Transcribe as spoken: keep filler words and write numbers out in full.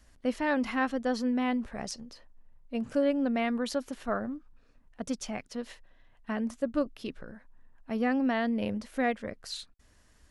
They found half a dozen men present, including the members of the firm, a detective, and the bookkeeper, a young man named Fredericks.